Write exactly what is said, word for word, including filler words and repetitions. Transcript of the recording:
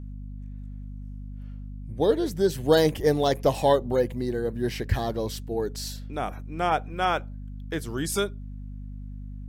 Where does this rank in like the heartbreak meter of your Chicago sports? Not, not, not. It's recent.